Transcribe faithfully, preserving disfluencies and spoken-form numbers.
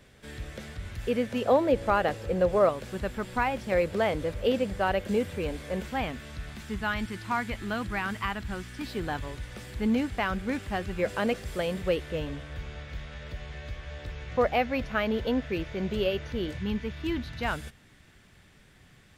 It is the only product in the world with a proprietary blend of eight exotic nutrients and plants, designed to target low brown adipose tissue levels, the newfound root cause of your unexplained weight gain. For every tiny increase in B A T means a huge jump